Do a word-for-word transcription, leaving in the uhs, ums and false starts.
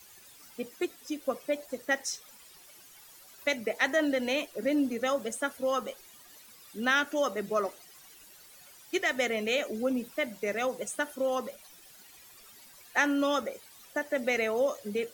ɗi pecci ko pecce tati. Fedde adande nde rendi rewɓe safroɓe naatoɓe bolok. ɗiɗaɓere nde woni fedde rewɓe safroɓe ɗannoɓe. tatabere o nde